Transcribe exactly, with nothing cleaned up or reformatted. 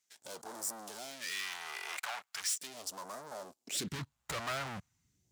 euh, pour les immigrants est, est contestée en ce moment. On ne sait pas comment